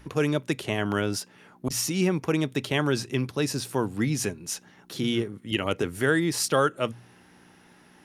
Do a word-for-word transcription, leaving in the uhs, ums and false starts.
putting up the cameras. We see him putting up the cameras in places for reasons. He, you know, at the very start of